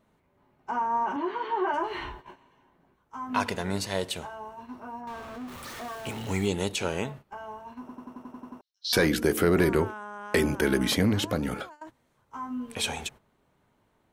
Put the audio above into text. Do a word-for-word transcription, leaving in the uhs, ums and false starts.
Ah, que también se ha hecho. Y muy bien hecho, ¿eh? seis de febrero, en Televisión Española. Eso es.